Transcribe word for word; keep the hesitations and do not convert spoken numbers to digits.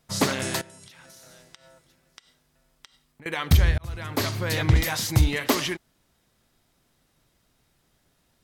Nedám čaj, ale dám kafe, je mi jasný, jakože